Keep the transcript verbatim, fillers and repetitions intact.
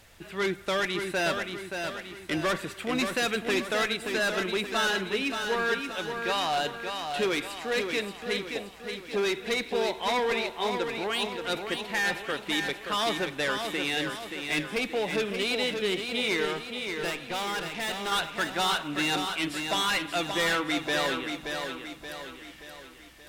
through thirty-seven. In verses twenty-seven through thirty-seven, we find these words of God to a stricken people, to a people already on the brink of catastrophe because of their sins, and people who needed to hear that God had not forgotten them in spite of their rebellion.